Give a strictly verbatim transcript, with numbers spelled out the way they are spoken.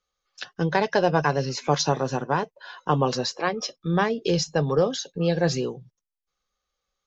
Encara que de vegades és força reservat, amb els estranys mai és temorós ni agressiu.